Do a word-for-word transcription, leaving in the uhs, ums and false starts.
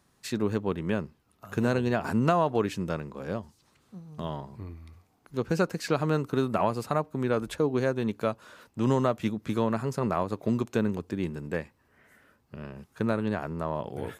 시로 해버리면 그날은 그냥 안 나와 버리신다는 거예요. 어. 그러니까 회사 택시를 하면 그래도 나와서 산업금이라도 채우고 해야 되니까 눈 오나 비, 비가 오나 항상 나와서 공급되는 것들이 있는데 예, 그날은 그냥 안 나와 네.